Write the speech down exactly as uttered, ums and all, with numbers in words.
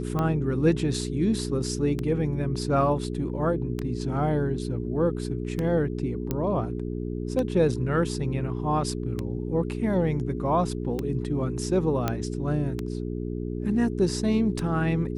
find religious uselessly giving themselves to ardent desires of works of charity abroad, such as nursing in a hospital or carrying the gospel into uncivilized lands, and at the same time